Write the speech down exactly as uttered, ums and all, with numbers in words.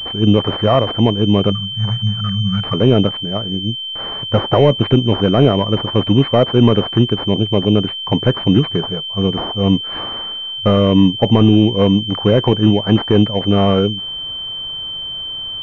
eben noch das Jahr, das kann man eben mal dann ewig in die analoge Welt verlängern, das mehr eben. Das dauert bestimmt noch sehr lange, aber alles, was du beschreibst, eben mal, das klingt jetzt noch nicht mal sonderlich komplex vom Use Case her. Also das, ähm, ähm, ob man nun ähm, einen Q R-Code irgendwo einscannt auf einer